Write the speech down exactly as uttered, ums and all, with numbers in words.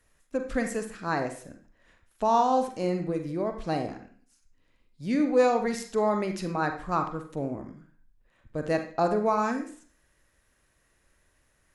The Princess Hyacinth falls in with your plans. You will restore me to my proper form, but that otherwise